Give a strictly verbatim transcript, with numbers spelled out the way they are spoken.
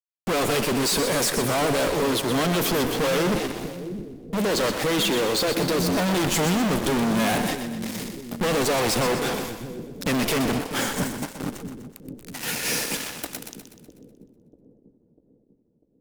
Well, thank you, Miz Escobar. That was wonderfully played. Well, those arpeggios. I could just only dream of doing that. Well, there's always hope in the kingdom.